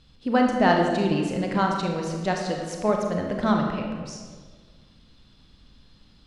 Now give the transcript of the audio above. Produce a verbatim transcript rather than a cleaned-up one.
He went about his duties in a costume which suggested the sportsman of the comic papers.